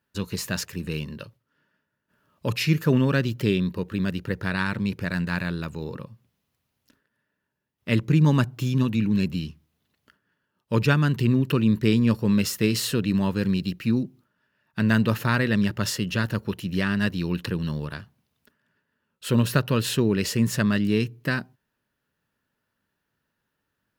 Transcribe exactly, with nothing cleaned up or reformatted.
che sta scrivendo. Ho circa un'ora di tempo prima di prepararmi per andare al lavoro. È il primo mattino di lunedì. Ho già mantenuto l'impegno con me stesso di muovermi di più, andando a fare la mia passeggiata quotidiana di oltre un'ora. Sono stato al sole senza maglietta